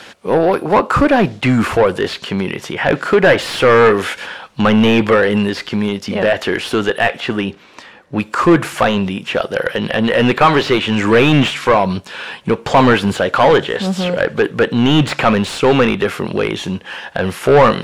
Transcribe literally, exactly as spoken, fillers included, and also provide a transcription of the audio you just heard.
What, what could I do for this community? How could I serve my neighbor in this community yeah. better, so that actually we could find each other? And, and, and the conversations ranged from, you know, plumbers and psychologists, mm-hmm. right? But but needs come in so many different ways and, and forms.